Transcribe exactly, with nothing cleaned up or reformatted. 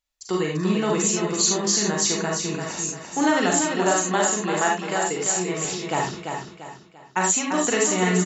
De mil novecientos once nació Cantinflas, una de las figuras más emblemáticas del cine mexicano. Haciendo trece años